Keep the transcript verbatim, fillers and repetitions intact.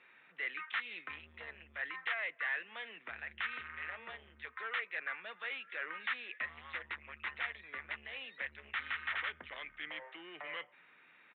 Deliki, vegan, paleo diet, almond, valaki, cinnamon, chocolate, namavai, karungi, ऐसी छोटी मोटी गाड़ी में मैं नहीं बैठूंगी। अबे जानती नहीं तू हूँ मैं